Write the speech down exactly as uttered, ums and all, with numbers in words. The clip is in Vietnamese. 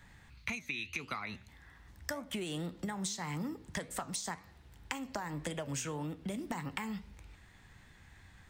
Thay vì kêu gọi câu chuyện nông sản, thực phẩm sạch, an toàn từ đồng ruộng đến bàn ăn,